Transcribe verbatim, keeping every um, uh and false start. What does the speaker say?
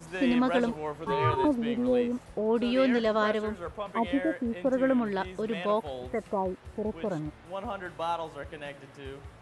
സിനിമകളും വീഡിയോയും ഓഡിയോ നിലവാരവും അധിക ഫീച്ചറുകളുമുള്ള ഒരു ബോക്സ് സെറ്റായി പുറത്തിറങ്ങി.